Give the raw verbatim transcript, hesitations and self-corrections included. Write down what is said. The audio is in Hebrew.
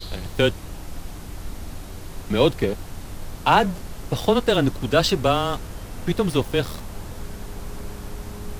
מאוד כיף, עד פחות או יותר הנקודה שבה פתאום זה הופך